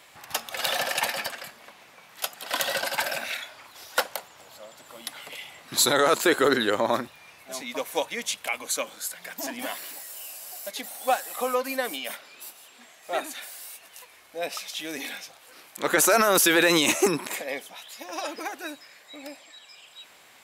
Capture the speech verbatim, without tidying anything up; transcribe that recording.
Sono rotto i coglioni. Se gli do fuoco, io ci cago solo sta cazzo di macchina. Ma ci, guarda, con l'ordina mia. Guarda. Adesso ci io dire. Ma quest'anno non si vede niente. Eh, infatti. Oh, guarda.